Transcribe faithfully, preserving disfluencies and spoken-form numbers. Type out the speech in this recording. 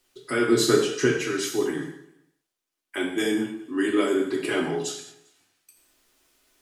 over such treacherous footing, and then reloaded the camels.